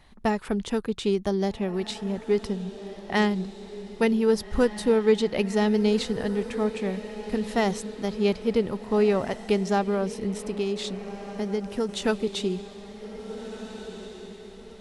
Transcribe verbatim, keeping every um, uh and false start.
back from Chokichi the letter which he had written, and, when he was put to a rigid examination under torture, confessed that he had hidden Okoyo at Genzaburo's instigation, and then killed Chokichi.